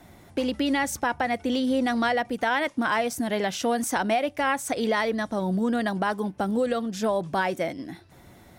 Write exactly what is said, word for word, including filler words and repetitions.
Pilipinas papanatilihin ng malapitan at maayos na relasyon sa Amerika sa ilalim ng pamumuno ng bagong Pangulong Joe Biden.